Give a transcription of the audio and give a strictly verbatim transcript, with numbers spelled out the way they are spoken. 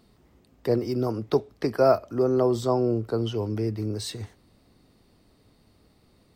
Kan i nomh tuk tikah luan lo zong kan zuam ve ding a si.